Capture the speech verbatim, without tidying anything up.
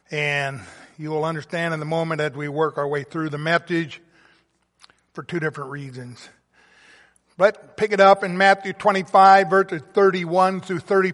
And you will understand in the moment as we work our way through the message for two different reasons. But pick it up in Matthew twenty-five, verses thirty-one through thirty-four.